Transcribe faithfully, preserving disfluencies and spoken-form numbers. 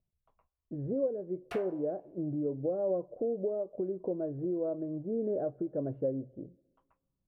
Ziwa la Victoria ndiyo bwawa kubwa kuliko maziwa mengine Afrika Mashariki.